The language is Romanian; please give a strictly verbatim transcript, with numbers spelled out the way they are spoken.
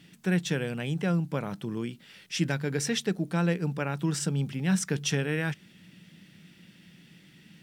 trecere înaintea împăratului și dacă găsește cu cale împăratul să-mi împlinească cererea